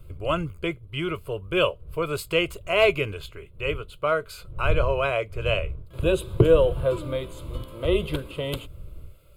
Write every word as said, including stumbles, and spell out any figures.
One big, beautiful bill for the state's ag industry. David Sparks, Idaho Ag Today. This bill has made some major change.